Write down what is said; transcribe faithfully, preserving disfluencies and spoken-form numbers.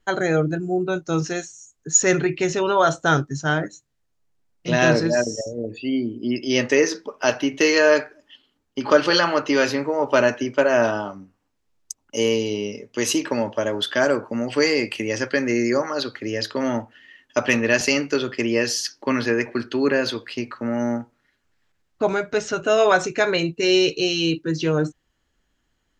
alrededor del mundo, entonces se enriquece uno bastante, ¿sabes? Claro, claro, ya Entonces, veo, sí. Y, y entonces, a ti te... ¿Y cuál fue la motivación como para ti para, eh, pues sí, como para buscar o cómo fue? ¿Querías aprender idiomas o querías como aprender acentos o querías conocer de culturas o qué? ¿Cómo? ¿cómo empezó todo? Básicamente, eh, pues yo